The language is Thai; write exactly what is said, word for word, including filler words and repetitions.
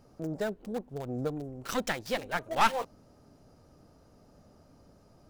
มึงจะพูดวนมึงเข้าใจเหี้ยอะไรยากวะ